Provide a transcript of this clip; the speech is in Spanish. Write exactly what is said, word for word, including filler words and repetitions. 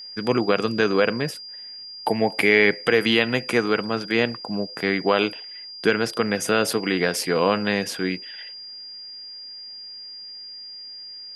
mismo lugar donde duermes, como que previene que duermas bien, como que igual duermes con esas obligaciones y